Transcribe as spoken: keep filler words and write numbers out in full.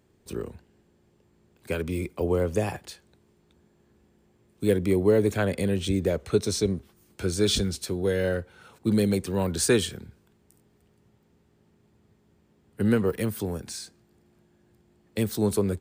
through. We got to be aware of that. We got to be aware of the kind of energy that puts us in positions to where we may make the wrong decision. Remember, influence. Influence on the